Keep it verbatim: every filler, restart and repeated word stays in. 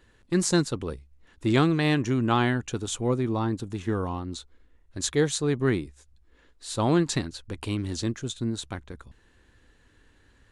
Insensibly, the young man drew nigher to the swarthy lines of the Hurons, and scarcely breathed, so intense became his interest in the spectacle.